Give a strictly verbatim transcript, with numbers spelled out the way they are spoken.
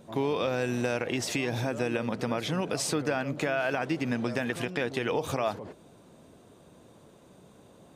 الرئيس في هذا المؤتمر. جنوب السودان كالعديد من البلدان الإفريقية الأخرى